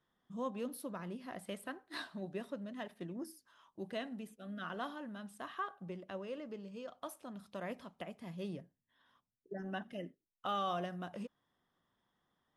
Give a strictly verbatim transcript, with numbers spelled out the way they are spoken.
هو بينصب عليها اساسا وبياخد منها الفلوس، وكان بيصنع لها الممسحة بالقوالب اللي هي اصلا اخترعتها بتاعتها هي. لما كان اه لما هي